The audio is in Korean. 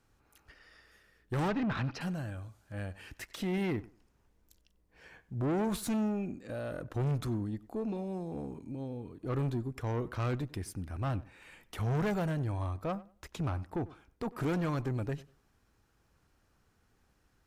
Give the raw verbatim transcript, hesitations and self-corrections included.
영화들이 많잖아요. 예, 특히 무슨 어, 봄도 있고 뭐, 뭐 여름도 있고 겨울, 가을도 있겠습니다만 겨울에 관한 영화가 특히 많고 또 그런 영화들마다